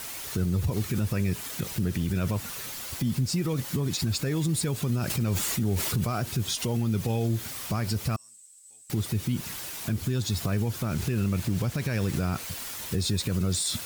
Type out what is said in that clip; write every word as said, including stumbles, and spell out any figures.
don't know what kind of thing, maybe even ever. But you can see Rogic kind of styles himself on that kind of, you know, combative, strong on the ball, bags of talent, ball close to feet, and players just thrive off that. And playing in the midfield with a guy like that is just giving us